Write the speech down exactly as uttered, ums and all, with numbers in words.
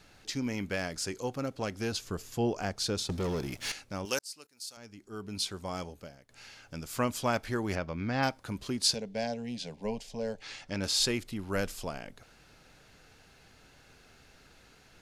Two main bags. They open up like this for full accessibility. Now let's look inside the Urban Survival bag. In the front flap here we have a map, complete set of batteries, a road flare, and a safety red flag.